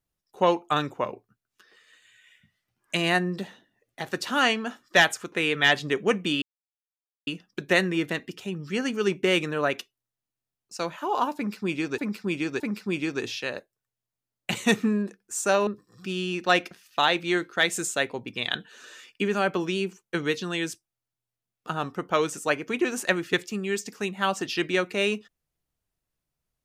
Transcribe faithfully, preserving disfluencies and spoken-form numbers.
quote unquote. And at the time, that's what they imagined it would be. But then the event became really, really big, and they're like, so how often can we do this? Can we do this? Can we do this shit? And so the like five-year crisis cycle began. Even though I believe originally it was um, proposed as like, if we do this every fifteen years to clean house, it should be okay.